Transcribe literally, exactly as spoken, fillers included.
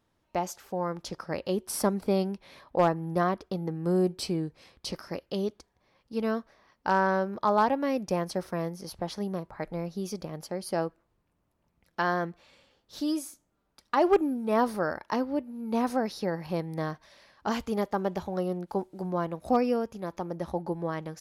best form to create something, or I'm not in the mood to to create, you know. Um, a lot of my dancer friends, especially my partner, he's a dancer, so um, he's, I would never, I would never hear him na, ah, tinatamad ako ngayon gumawa ng choreo, tinatamad ako gumawa ng